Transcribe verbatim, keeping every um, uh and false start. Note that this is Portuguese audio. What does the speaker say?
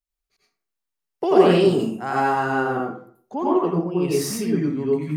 Porém, ah, quando eu conheci o Yu-Gi-Oh!